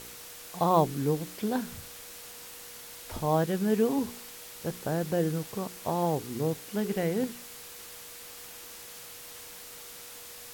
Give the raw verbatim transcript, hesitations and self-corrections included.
avlåtelig. Ta det med ro. Dette er bare noe avlåtelig greier.